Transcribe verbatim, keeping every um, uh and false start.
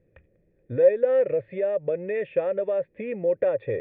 લૈલા રસિયા બંને શાનવાસથી મોટા છે.